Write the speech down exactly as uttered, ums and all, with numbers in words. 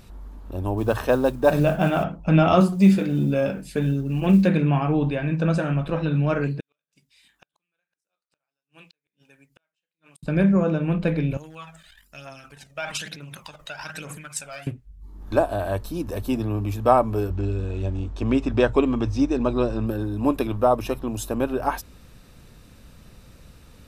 يعني هو بيدخل لك دخل. لا، انا انا قصدي في ال- في المنتج المعروض. يعني انت مثلا لما تروح للمورد المنتج اللي بيتباع بشكل مستمر، ولا المنتج اللي هو آه، بتتباع بشكل متقطع حتى لو في مكسب عالي؟ لا اكيد اكيد انه بيتباع ب... ب... يعني كميه البيع كل ما بتزيد المجل... المنتج اللي بيتباع بشكل مستمر احسن.